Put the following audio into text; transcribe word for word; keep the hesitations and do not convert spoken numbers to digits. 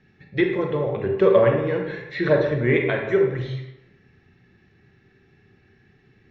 dépendant de Thohogne, furent attribués à Durbuy.